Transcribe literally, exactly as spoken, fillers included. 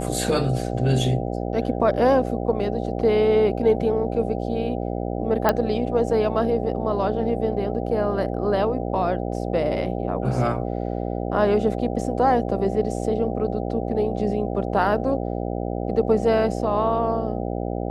funciona do mesmo jeito. É que pode. É, eu fico com medo de ter. Que nem tem um que eu vi que no Mercado Livre, mas aí é uma, reve... uma loja revendendo que é Léo Imports B R, algo assim. Aham. Aí eu já fiquei pensando, ah, talvez eles sejam um produto que nem dizem importado, e depois é só